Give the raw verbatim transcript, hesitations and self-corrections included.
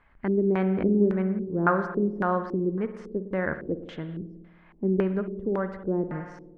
And the men and women roused themselves in the midst of their afflictions, and they looked towards gladness,